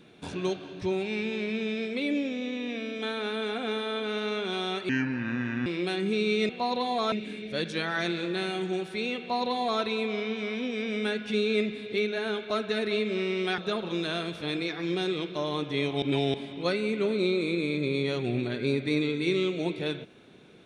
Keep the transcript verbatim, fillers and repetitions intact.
يخلقكم من ماء مهين قرار فجعلناه في قرار مكين إلى قدر معدرنا فنعم القادرون ويل يومئذ للمكذبين